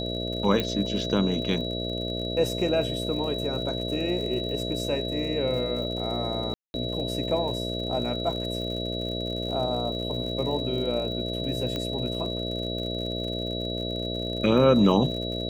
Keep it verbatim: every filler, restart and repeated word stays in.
Ouais, c'est juste américain. Est-ce qu'elle a justement été impactée et est-ce que ça a été euh, un, une conséquence à l'impact euh, provenant de, euh, de tous les agissements de Trump? Euh, non.